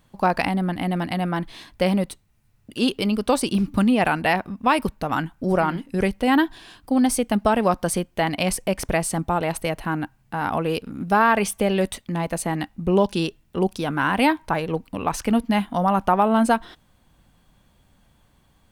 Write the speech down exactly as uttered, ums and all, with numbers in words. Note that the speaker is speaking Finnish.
koko ajan enemmän, enemmän, enemmän tehnyt i, niin kuin tosi imponerande, vaikuttavan uran mm. yrittäjänä, kunnes sitten pari vuotta sitten Expressen paljasti, että hän äh, oli vääristellyt näitä sen blogilukijamääriä, tai lu, laskenut ne omalla tavallansa.